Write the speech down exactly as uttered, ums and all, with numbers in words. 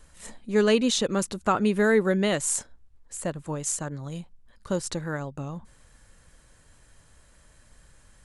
"Your ladyship must have thought me very remiss," said a voice suddenly, close to her elbow.